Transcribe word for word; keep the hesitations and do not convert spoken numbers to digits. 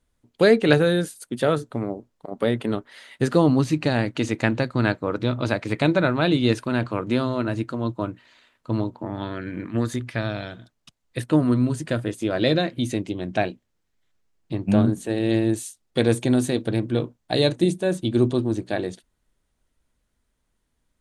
Puede que las hayas escuchado, es como, como puede que no. Es como música que se canta con acordeón, o sea, que se canta normal y es con acordeón, así como con, como con música, es como muy música festivalera y sentimental. Mm, Entonces, pero es que no sé, por ejemplo, hay artistas y grupos musicales.